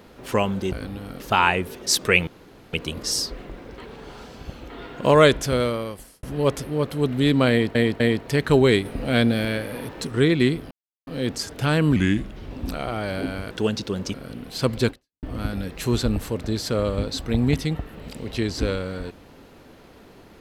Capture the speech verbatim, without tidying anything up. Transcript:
from the and, uh, five spring meetings. All right. Uh, what what would be my, my, my takeaway? And uh, it really, it's timely. Uh, twenty twenty uh, subject and uh, chosen for this uh, spring meeting, which is uh,